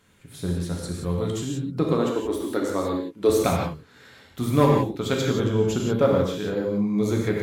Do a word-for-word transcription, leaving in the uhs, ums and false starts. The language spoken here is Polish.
w serwisach cyfrowych, czyli dokonać po prostu tak zwanej dostawy. Tu znowu troszeczkę będziemy uprzedmiotować muzykę